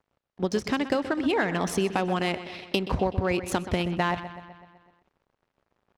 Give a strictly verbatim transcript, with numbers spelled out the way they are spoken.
we'll just kind of go from here, and I'll see if I want to incorporate something that